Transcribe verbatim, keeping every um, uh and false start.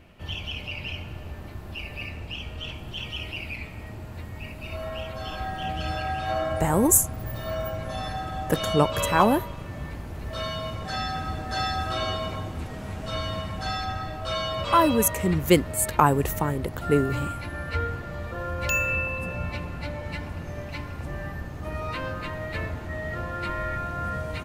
Bells? The clock tower? I was convinced I would find a clue here.